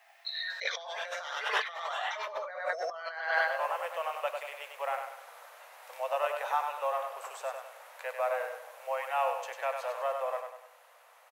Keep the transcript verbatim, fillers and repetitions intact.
مادرایی که حمل دارن خصوصا که برای معاینه و چکاپ ضرورت دارن